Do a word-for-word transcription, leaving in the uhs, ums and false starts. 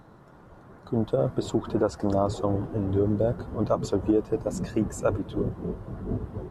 Günther besuchte das Gymnasium in Nürnberg und absolvierte das Kriegsabitur.